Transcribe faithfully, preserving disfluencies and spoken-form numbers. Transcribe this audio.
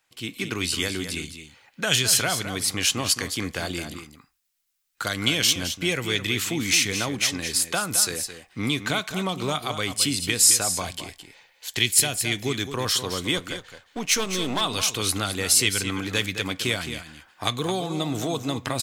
и друзья людей. Даже сравнивать смешно с каким-то оленем. Конечно, первая дрейфующая научная станция никак не могла обойтись без собаки. В тридцатые годы прошлого века ученые мало что знали о Северном Ледовитом океане, огромном водном пространстве,